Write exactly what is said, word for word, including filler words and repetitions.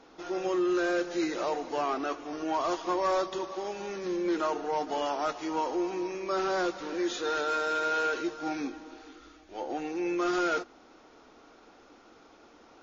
اللاتي أرضعنكم وأخواتكم من الرضاعة وأمهات نسائكم وأمهات